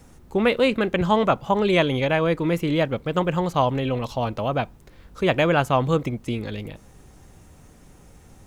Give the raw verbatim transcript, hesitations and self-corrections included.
กูไม่เอ้ยมันเป็นห้องแบบห้องเรียนอะไรอย่างเงี้ยก็ได้เว้ยกูไม่ซีเรียสแบบไม่ต้องเป็นห้องซ้อมในโรงละครแต่ว่าแบบคืออยากได้เวลาซ้อมเพิ่มจริงๆอะไรเงี้ย